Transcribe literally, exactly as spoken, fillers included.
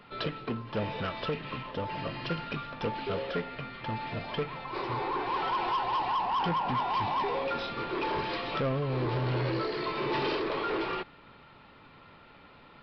Take a dump now, take a dump now, take a dump now, take a dump now, take a dump.